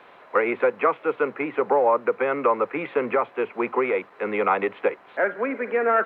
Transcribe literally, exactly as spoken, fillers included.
where he said justice and peace abroad depend on the peace and justice we create in the United States. As we begin our